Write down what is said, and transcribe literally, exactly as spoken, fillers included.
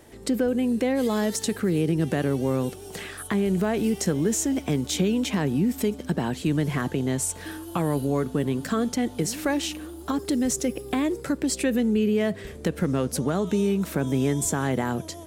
devoting their lives to creating a better world. I invite you to listen and change how you think about human happiness. Our award-winning content is fresh, optimistic, and purpose-driven media that promotes well-being from the inside out.